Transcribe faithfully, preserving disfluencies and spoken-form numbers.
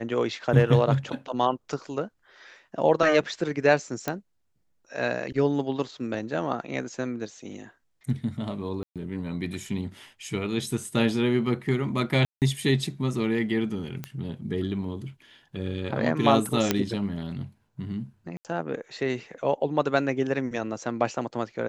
Bence o iş kariyer olarak çok da mantıklı. E, Oradan yapıştırır gidersin sen. E, yolunu bulursun bence ama yine de sen bilirsin ya. Abi olabilir, bilmiyorum, bir düşüneyim. Şu arada işte stajlara bir bakıyorum. Bakarsın hiçbir şey çıkmaz, oraya geri dönerim. Şimdi belli mi olur? Ee, Abi en Ama biraz daha mantıklısı gibi. arayacağım yani. Hı hı. Neyse abi şey o- olmadı ben de gelirim yanına. Sen başla matematik öğret.